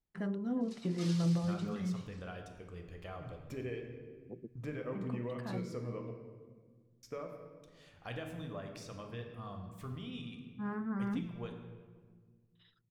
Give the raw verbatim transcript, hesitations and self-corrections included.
I don't know what you feel about Not really something that I typically pick out, but Did it did it open you up to some of the stuff? I definitely like some of it. Um, for me, I Uhum. think what